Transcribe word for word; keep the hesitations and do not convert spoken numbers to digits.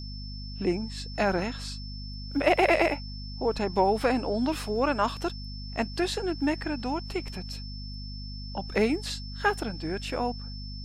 Links en rechts. Mee, hoort hij boven en onder, voor en achter, en tussen het mekkeren door tikt het. Opeens gaat er een deurtje open.